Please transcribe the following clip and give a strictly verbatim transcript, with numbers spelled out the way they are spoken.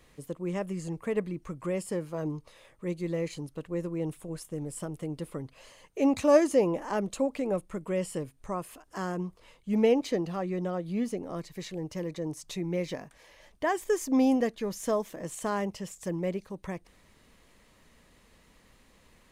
is that we have these incredibly progressive um, regulations, but whether we enforce them is something different. In closing, um, talking of progressive, Professor um, you mentioned how you're now using artificial intelligence to measure. Does this mean that yourself as scientists and medical practitioners